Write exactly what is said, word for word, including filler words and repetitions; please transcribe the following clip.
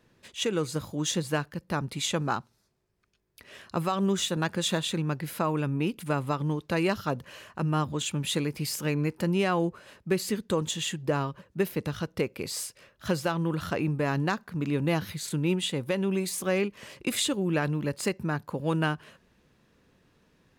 שלא זכו שזעקתם תשמע. עברנו שנה קשה של מגפה עולמית, ועברנו אותה יחד, אמר ראש ממשלת ישראל נתניהו בסרטון ששודר בפתח הטקס. חזרנו לחיים בענק, מיליוני החיסונים שהבאנו לישראל אפשרו לנו לצאת מהקורונה